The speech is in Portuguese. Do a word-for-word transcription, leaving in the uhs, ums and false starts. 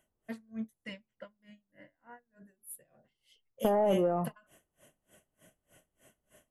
Faz muito tempo também, né? Ai, meu Deus do céu. É, Sério? tá.